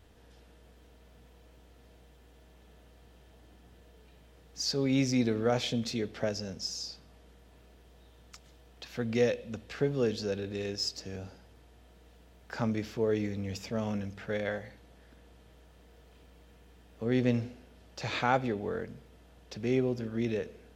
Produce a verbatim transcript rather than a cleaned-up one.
So easy to rush into your presence, to forget the privilege that it is to come before you in your throne in prayer, or even to have your word, to be able to read it,